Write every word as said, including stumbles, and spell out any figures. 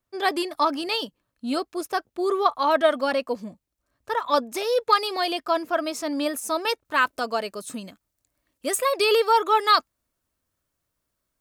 पन्ध्र दिनअघि नै यो पुस्तक पूर्व अर्डर गरेको हुँ तर अझै पनि मैले कन्फर्मेसन मेल समेत प्राप्त गरेको छुइनँ। यसलाई डेलिभर गर्न